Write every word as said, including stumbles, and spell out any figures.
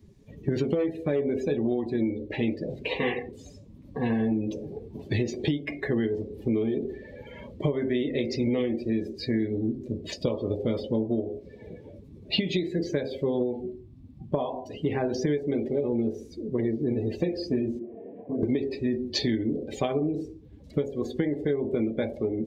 He was a very famous Edwardian painter of cats, and his peak career from the probably the eighteen nineties to the start of the First World War. Hugely successful, but he had a serious mental illness when he was in his sixties, was admitted to asylums, first of all Springfield, then the Bethlehem